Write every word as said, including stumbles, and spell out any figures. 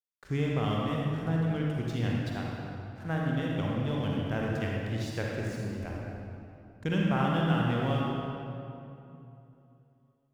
그의 마음에 하나님을 두지 않자 하나님의 명령을 따르지 않기 시작했습니다. 그는 많은 아내와